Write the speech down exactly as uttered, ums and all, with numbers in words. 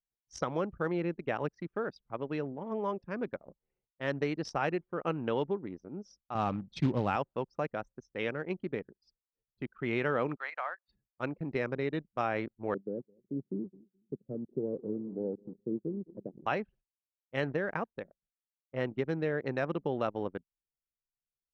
someone permeated the galaxy first, probably a long, long time ago. And they decided for unknowable reasons um, to allow folks like us to stay in our incubators, to create our own great art, uncontaminated by more advanced species, to come to our own moral conclusions about life. And they're out there. And given their inevitable level of